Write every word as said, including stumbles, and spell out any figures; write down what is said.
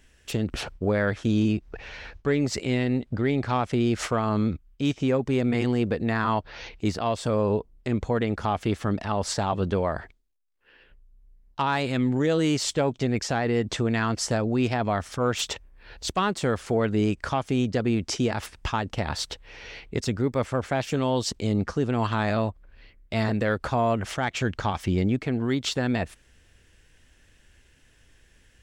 where he brings in green coffee from Ethiopia mainly, but now he's also importing coffee from El Salvador. I am really stoked and excited to announce that we have our first sponsor for the Coffee W T F podcast. It's a group of professionals in Cleveland, Ohio, and they're called Fractured Coffee, and you can reach them at